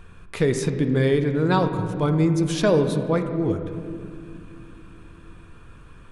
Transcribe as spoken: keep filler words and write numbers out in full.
Case had been made in an alcove by means of shelves of white wood.